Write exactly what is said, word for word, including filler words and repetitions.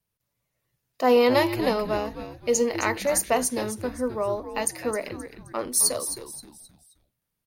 Diana Canova is an actress best known for her role as Corinne on "Soap".